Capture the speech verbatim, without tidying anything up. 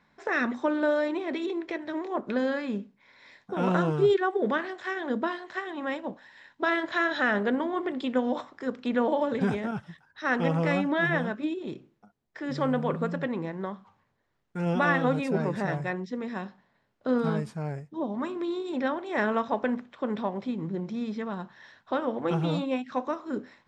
สามคนเลยเนี่ยได้ยินกันทั้งหมดเลยบอเอกว่าอ้าวพี่อแล้วหมู่บ้านข้างๆหรือบ้านข้างๆมีไหมบอกบ้านข้างห่างกันนู่นเป็นกิโลเกือบกิโลอะไรอย่างเงี้ยห่างกันไกลอ่าฮะมาอ่าฮะกอะพี่คืออืชนบทเขาจะเป็นอย่างมนั้นเนาะเออเออบ้านเขาอยู่ใช่ใช่ห่างๆกันใช่ไหมคะเออใช่ใช่เขาบอกว่าไม่มีแล้วเนี่ยเราเขาเป็นคนท้องถิ่นพื้นที่ใช่ป่ะเขาบอกว่าไม่มีอ่าฮะไงเขาก็คือ